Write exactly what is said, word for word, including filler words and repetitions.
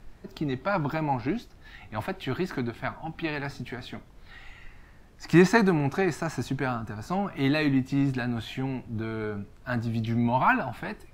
qui n'est pas vraiment juste, et en fait tu risques de faire empirer la situation. Ce qu'il essaie de montrer, et ça c'est super intéressant, et là il utilise la notion d'individu moral en fait,